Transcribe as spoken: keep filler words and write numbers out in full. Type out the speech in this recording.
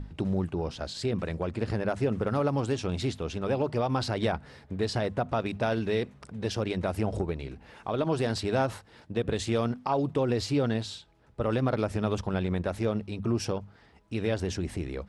tumultuosas, siempre, en cualquier generación, pero no hablamos de eso, insisto, sino de algo que va más allá de esa etapa vital de desorientación juvenil. Hablamos de ansiedad, depresión, autolesiones, problemas relacionados con la alimentación, incluso ideas de suicidio.